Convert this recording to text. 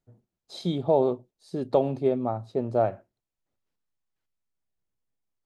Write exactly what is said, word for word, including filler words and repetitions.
气候是冬天吗？现在